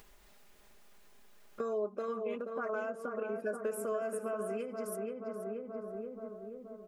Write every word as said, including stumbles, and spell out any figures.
Tô, tô ouvindo falar sobre isso, as pessoas vazias de si, de si, de si, de si.